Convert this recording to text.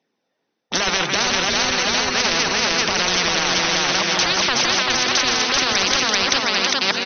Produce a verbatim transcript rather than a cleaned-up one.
La verdad para liberar.